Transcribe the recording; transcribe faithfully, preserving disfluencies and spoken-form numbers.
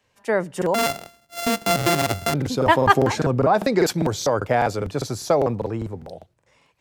of Joel himself, unfortunately, but I think it's more sarcasm. Just is so unbelievable.